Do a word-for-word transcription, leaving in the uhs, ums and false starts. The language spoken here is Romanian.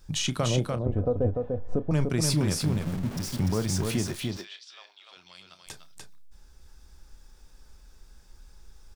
și ca noi, ca noi cetate, să punem presiune, presiune pe schimbări, să fie de fie de